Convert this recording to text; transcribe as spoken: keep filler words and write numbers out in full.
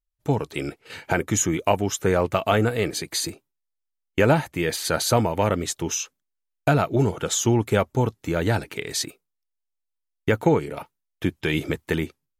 portin, hän kysyi avustajalta aina ensiksi. Ja lähtiessä sama varmistus, älä unohda sulkea porttia jälkeesi. Ja koira, tyttö ihmetteli,